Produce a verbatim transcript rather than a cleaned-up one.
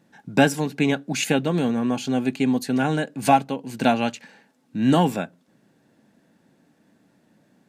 bez wątpienia uświadomią nam nasze nawyki emocjonalne, warto wdrażać nowe.